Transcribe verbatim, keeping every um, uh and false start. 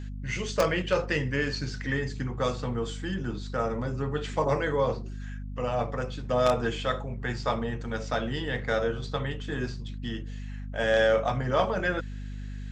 justamente atender esses clientes, que no caso são meus filhos, cara, mas eu vou te falar um negócio, para te dar, deixar com um pensamento nessa linha, cara, é justamente esse, de que é, a melhor maneira